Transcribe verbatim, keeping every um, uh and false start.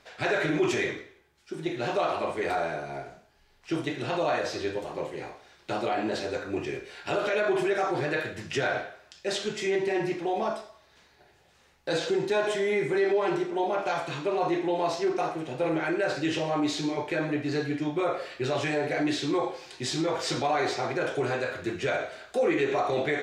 هذاك المجرم. شوف ديك الهضره تهضر فيها، شوف ديك الهضره يا سي جيتو تهضر فيها، تهضر على الناس هذاك المجرم. هضرت على بوتفليكا كتقول هذاك الدجال. اسكو تي انت ان ديبلومات؟ اسكو انت تي فريمون ان ديبلومات تعرف تهضر لا ديبلوماسيه وتعرف كيف تهضر مع الناس؟ لي جون راهم يسمعوك كامل، دي زاد يوتيوبر لي زالجيريان كاع يسمعوك يسمعوك تسب رايس هكذا تقول هذاك الدجال. قولي لي با كومبي